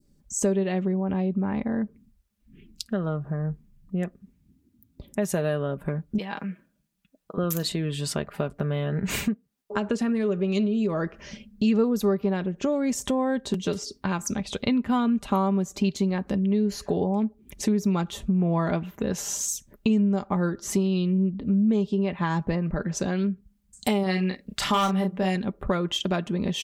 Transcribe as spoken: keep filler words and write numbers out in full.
So did everyone I admire. I love her. Yep. I said I love her. Yeah. I love that she was just like, fuck the man. At the time they were living in New York, Eva was working at a jewelry store to just have some extra income. Tom was teaching at the new school. So he was much more of this in the art scene, making it happen person. And Tom had been approached about doing a